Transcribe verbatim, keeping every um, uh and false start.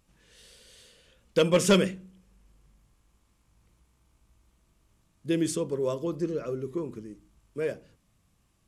dambarsame demi soo barwaaqo dirir cawlakoonkaday maya